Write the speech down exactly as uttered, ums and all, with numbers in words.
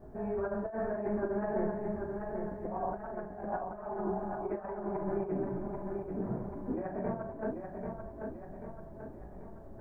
والتزم بسنته وأطاعه إلى يوم الدين.